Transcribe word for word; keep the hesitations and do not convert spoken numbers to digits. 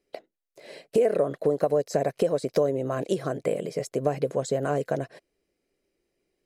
Kerron, kuinka voit saada kehosi toimimaan ihanteellisesti vaihdevuosien aikana